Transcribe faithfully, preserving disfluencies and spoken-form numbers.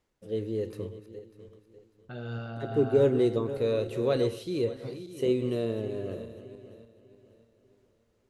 vraie vie et tout. Un peu Euh, girly, donc euh, tu vois, les filles, c'est une, euh,